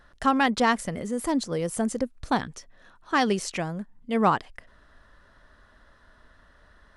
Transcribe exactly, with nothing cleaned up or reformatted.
Comrade Jackson is essentially a sensitive plant, highly strung, neurotic.